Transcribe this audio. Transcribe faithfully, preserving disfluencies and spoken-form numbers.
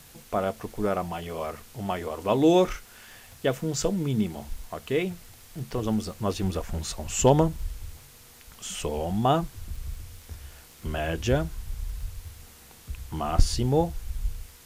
para procurar a maior, o maior valor e a função mínimo, ok? Então vamos, nós vimos a função soma, soma, média, máximo,